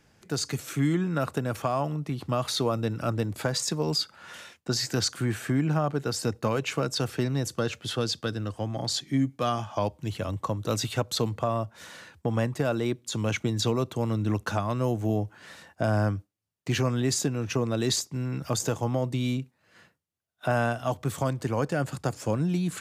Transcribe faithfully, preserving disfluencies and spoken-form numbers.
Das Gefühl nach den Erfahrungen, die ich mache, so an den, an den Festivals, dass ich das Gefühl habe, dass der Deutschschweizer Film jetzt beispielsweise bei den Romans überhaupt nicht ankommt. Also ich habe so ein paar Momente erlebt, zum Beispiel in Solothurn und Locarno, wo äh, die Journalistinnen und Journalisten aus der Romandie, äh, auch befreundete Leute einfach davonliefen